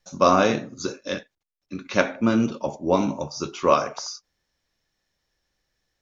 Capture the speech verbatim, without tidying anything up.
by the encampment of one of the tribes.